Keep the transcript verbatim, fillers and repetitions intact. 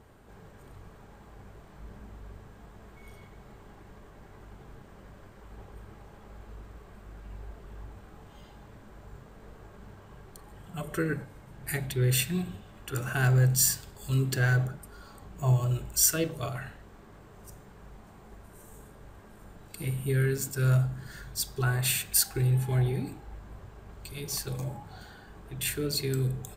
After activation, it will have its own tab on sidebar. Okay, here is the splash screen for you. Okay, so it shows you